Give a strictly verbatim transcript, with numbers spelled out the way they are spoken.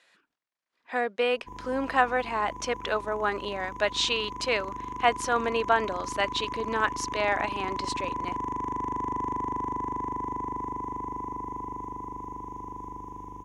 Her big, plume-covered hat tipped over one ear, but she, too, had so many bundles that she could not spare a hand to straighten it.